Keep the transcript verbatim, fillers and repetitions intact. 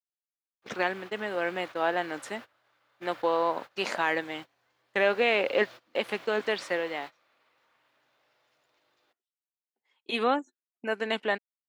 realmente me duerme toda la noche, no puedo quejarme. Creo que el efecto del tercero ya es. ¿Y vos? ¿No tenés plan?